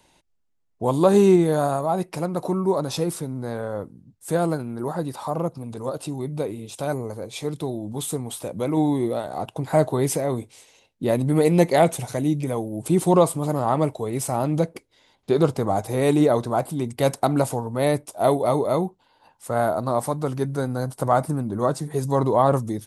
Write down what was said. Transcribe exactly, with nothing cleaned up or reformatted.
والله، آه، بعد الكلام ده كله انا شايف ان آه، فعلا ان الواحد يتحرك من دلوقتي ويبدأ يشتغل على تأشيرته ويبص لمستقبله، آه، هتكون حاجة كويسة قوي. يعني بما انك قاعد في الخليج، لو في فرص مثلا عمل كويسة عندك تقدر تبعتها لي او تبعت لي لينكات املة فورمات او او او فانا افضل جدا ان انت تبعت لي من دلوقتي، بحيث برضو اعرف